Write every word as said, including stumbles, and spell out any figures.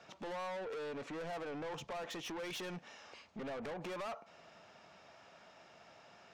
below, and if you're having a no spark situation, you know, don't give up.